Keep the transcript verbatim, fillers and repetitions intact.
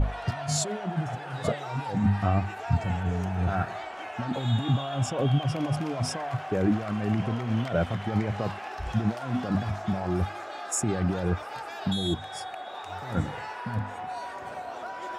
Ja. Nej. Men och det är bara en så, sådana små saker gör mig lite lugnare. För att jag vet att det var inte en ett noll seger mot